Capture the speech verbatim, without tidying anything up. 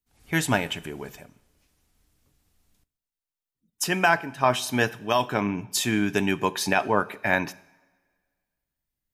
Here's my interview with him. Tim McIntosh Smith, welcome to the New Books Network. And